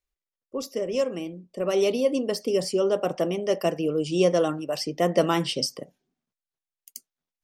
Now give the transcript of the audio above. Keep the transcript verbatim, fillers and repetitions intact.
Posteriorment, treballaria d'investigació al departament de cardiologia de la Universitat de Manchester.